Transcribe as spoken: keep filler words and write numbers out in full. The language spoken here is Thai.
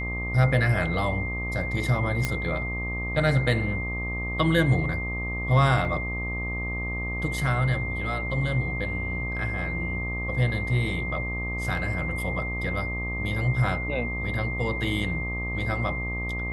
ถ้าเป็นอาหารรองจากที่ชอบมากที่สุดดีกว่าก็น่าจะเป็นต้มเลือดหมูนะเพราะว่าแบบทุกเช้าเนี่ยผมคิดว่าต้มเลือดหมูเป็นอาหารประเภทหนึ่งที่แบบสารอาหารมันครบอะเก็ตว่ามีทั้งผักอืมมีทั้งโปรตีนมีทั้งแบบ